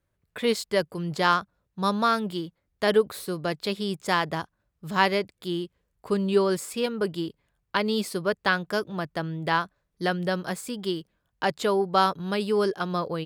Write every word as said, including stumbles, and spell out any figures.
Christ ꯀꯨꯝꯖꯥ ꯃꯃꯥꯡꯒꯤ ꯇꯔꯨꯛ ꯁꯨꯕ ꯆꯍꯤꯆꯥꯗ ꯚꯥꯔꯠꯀꯤ ꯈꯨꯟꯌꯣꯜ ꯁꯦꯝꯕꯒꯤ ꯑꯅꯤꯁꯨꯕ ꯇꯥꯡꯀꯛ ꯃꯇꯝꯗ ꯂꯝꯗꯝ ꯑꯁꯤꯒꯤ ꯑꯆꯧꯕ ꯃꯌꯣꯜ ꯑꯃ ꯑꯣꯏ꯫